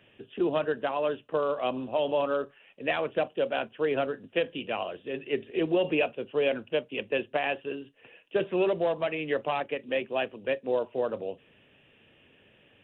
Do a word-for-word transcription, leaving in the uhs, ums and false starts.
was two hundred dollars per um, homeowner, and now it's up to about three hundred fifty dollars. It, it's, it will be up to three hundred fifty dollars if this passes. Just a little more money in your pocket, make life a bit more affordable.